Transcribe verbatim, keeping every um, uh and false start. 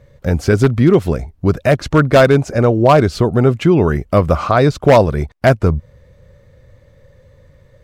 and says it beautifully, with expert guidance and a wide assortment of jewelry of the highest quality at the